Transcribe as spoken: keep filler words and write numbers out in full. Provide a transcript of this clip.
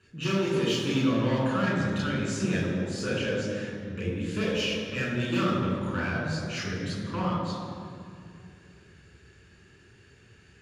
Jellyfish feed on all kinds of tiny sea animals, such as baby fish and the young of crabs, shrimps, and prawns.